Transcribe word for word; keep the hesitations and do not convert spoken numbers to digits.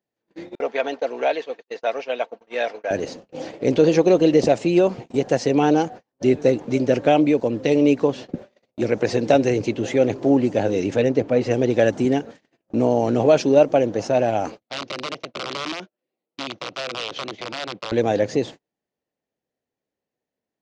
propiamente rurales o que se desarrollan en las comunidades rurales. Entonces yo creo que el desafío, y esta semana de, de intercambio con técnicos y representantes de instituciones públicas de diferentes países de América Latina, no, nos va a ayudar para empezar a, a entender este problema y tratar de solucionar el problema del acceso.